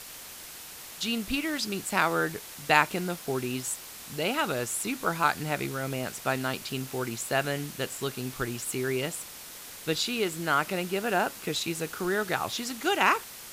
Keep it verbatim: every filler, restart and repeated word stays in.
Jean Peters meets Howard back in the forties. They have a super hot and heavy romance by nineteen forty-seven that's looking pretty serious. But she is not going to give it up because she's a career gal. She's a good actress.